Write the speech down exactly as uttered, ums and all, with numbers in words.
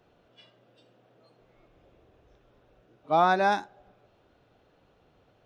قال